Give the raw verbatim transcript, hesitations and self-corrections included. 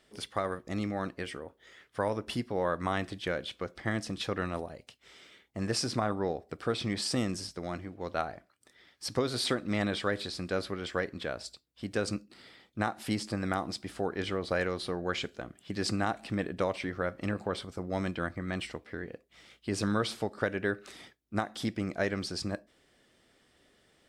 this proverb anymore in Israel, for all the people are mine to judge, both parents and children alike. And this is my rule: the person who sins is the one who will die. Suppose a certain man is righteous and does what is right and just. He doesn't not feast in the mountains before Israel's idols or worship them. He does not commit adultery or have intercourse with a woman during her menstrual period. He is a merciful creditor, not keeping items as net.